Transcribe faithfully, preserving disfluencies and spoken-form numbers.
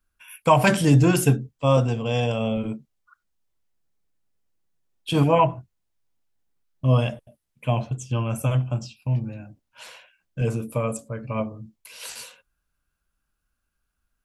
En fait, les deux, c'est pas des vrais. euh, Tu vois? Ouais. Qu'en fait, il y en a cinq principaux, mais euh, c'est pas, c'est pas grave.